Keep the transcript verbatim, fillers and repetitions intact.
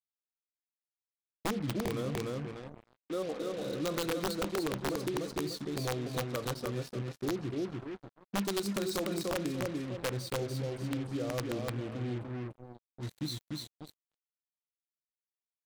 Não, não, na verdade isso não é problema, mas que isso como uma travessa de todo, muitas vezes pareceu algum falho, pareceu algo inviável, difícil, difícil.